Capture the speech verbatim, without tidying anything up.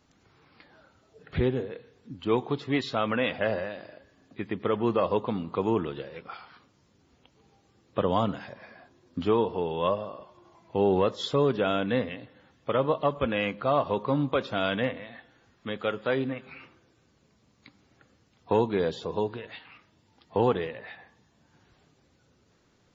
फिर जो कुछ भी सामने है इति प्रभु दा हुक्म कबूल हो जाएगा। परवान है जो होवा होवत सो जाने, प्रभ अपने का हुक्म पछाने। मैं करता ही नहीं, हो गया सो हो गए, हो रहे